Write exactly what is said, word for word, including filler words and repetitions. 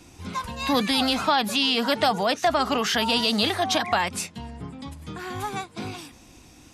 Туды не хадзі, гэта войтава груша, яе нельга чапаць.